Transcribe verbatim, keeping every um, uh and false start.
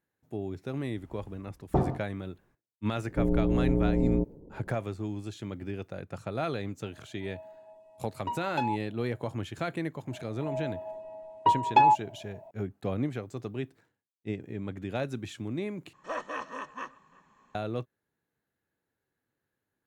פה יותר מוויכוח בין אסטרופיזיקאים על מה זה קו קרמיין, והאם הקו הזה הוא זה שמגדיר את החלל, האם צריך שיהיה פחות חמצן, לא יהיה כוח משיכה, כן יהיה כוח משיכה, זה לא משנה. השם משנה הוא שטוענים שארצות הברית מגדירה את זה ב-שמונים, לעלות